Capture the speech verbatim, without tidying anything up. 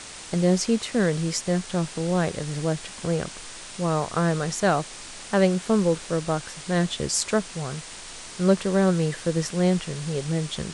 and as he turned he snapped off the light of his electric lamp, while I myself, having fumbled for a box of matches, struck one, and looked around me for this lantern he had mentioned.